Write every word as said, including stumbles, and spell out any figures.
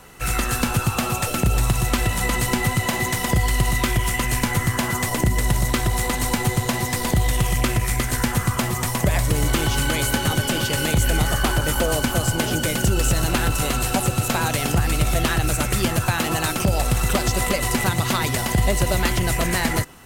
Into the mansion of a madness.